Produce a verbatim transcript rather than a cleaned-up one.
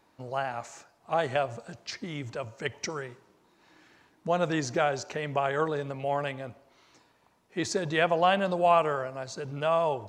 laugh. I have achieved a victory. One of these guys came by early in the morning and he said, "Do you have a line in the water?" And I said, "No."